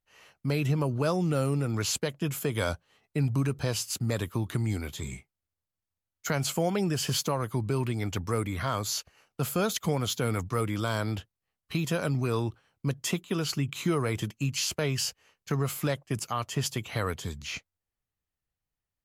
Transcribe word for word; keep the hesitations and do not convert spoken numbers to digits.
made him a well-known and respected figure in Budapest's medical community. Transforming this historical building into Brodie House, the first cornerstone of Brodie Land, Peter and Will meticulously curated each space to reflect its artistic heritage.